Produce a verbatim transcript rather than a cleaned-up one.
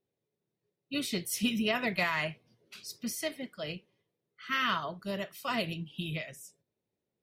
You should see the other guy, specifically how good at fighting he is.